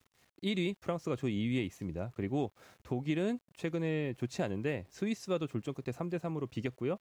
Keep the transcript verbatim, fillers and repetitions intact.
일 위, 프랑스가 조 이 위에 있습니다. 그리고 독일은 최근에 좋지 않은데 스위스와도 졸전 끝에 삼 대 삼으로 비겼고요.